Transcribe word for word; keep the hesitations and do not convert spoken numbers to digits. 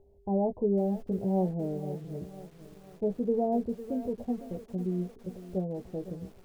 I acquiesced in all her arrangements, for she derived a simple comfort from these external tokens.